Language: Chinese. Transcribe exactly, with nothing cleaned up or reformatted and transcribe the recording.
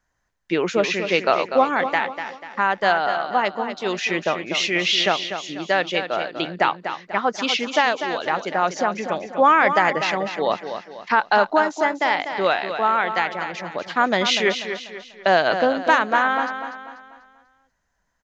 比如说是这个官二代，他的外公就是等于是省级的这个领导。然后其实在我了解到像这种官二代的生活，他呃官三代对官二代这样的生活，他们是呃跟爸妈